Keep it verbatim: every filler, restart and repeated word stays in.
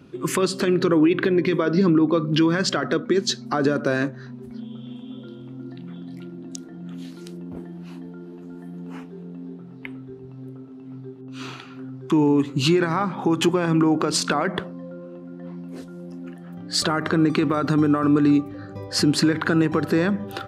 First time थोड़ा wait करने के बाद ही हम लोग का जो है स्टार्टअप पेज आ जाता है। तो ये रहा, हो चुका है हम लोगों का स्टार्ट। स्टार्ट करने के बाद हमें नॉर्मली सिम सिलेक्ट करने पड़ते हैं।